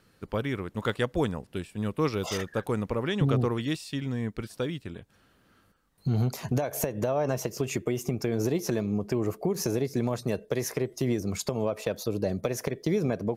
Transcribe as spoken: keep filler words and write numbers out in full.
парировать. Ну, как я понял. То есть у него тоже это такое направление, у которого есть сильные представители. Угу. Да, кстати, давай на всякий случай поясним твоим зрителям, ты уже в курсе, зрители, может, нет, прескриптивизм, что мы вообще обсуждаем? Прескриптивизм — это